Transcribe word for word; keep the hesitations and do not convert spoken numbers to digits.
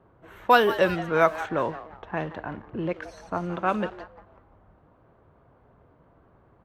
Voll im Workflow, teilte Alexandra mit.